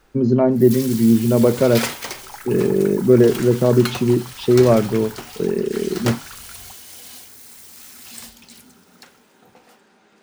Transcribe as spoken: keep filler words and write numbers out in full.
Hepimizin aynı dediğin gibi yüzüne bakarak e, böyle rekabetçi bir şey vardı o. E,